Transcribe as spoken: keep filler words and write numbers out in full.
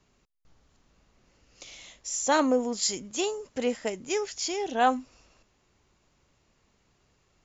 самый лучший день приходил вчера